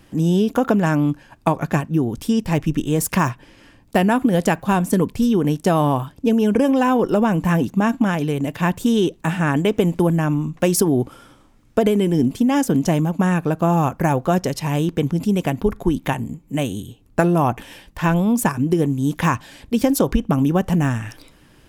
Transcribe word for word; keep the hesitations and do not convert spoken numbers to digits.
นี้ก็กำลังออกอากาศอยู่ที่ไทย พี บี เอส ค่ะแต่นอกเหนือจากความสนุกที่อยู่ในจอยังมีเรื่องเล่าระหว่างทางอีกมากมายเลยนะคะที่อาหารได้เป็นตัวนำไปสู่ประเด็นอื่นๆที่น่าสนใจมากๆแล้วก็เราก็จะใช้เป็นพื้นที่ในการพูดคุยกันในตลอดทั้งสามเดือนนี้ค่ะดิฉันโสภิต บังมิวัฒนา